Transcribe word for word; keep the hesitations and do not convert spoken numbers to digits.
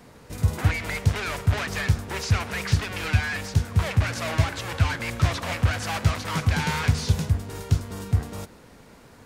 We make full of poison with self-make stimulants. Compressor want to die because compressor does not dance.